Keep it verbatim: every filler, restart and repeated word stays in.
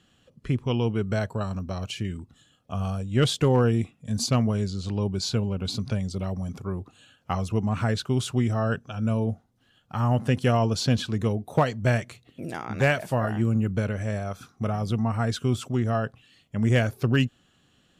people a little bit background about you. Uh, your story in some ways is a little bit similar to some things that I went through. I was with my high school sweetheart. I know, I don't think y'all essentially go quite back no, that, that far, far, you and your better half, but I was with my high school sweetheart and we had three